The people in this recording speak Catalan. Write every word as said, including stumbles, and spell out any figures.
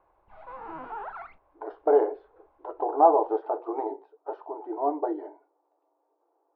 Després, de tornada als Estats Units, es continuen veient.